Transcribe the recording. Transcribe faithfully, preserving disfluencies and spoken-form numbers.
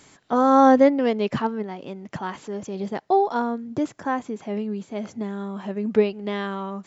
Oh, then when they come in like in classes you're just like oh um this class is having recess now having break now